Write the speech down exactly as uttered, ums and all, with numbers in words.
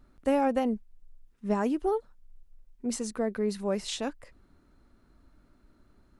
They are then valuable? Missus Gregory's voice shook.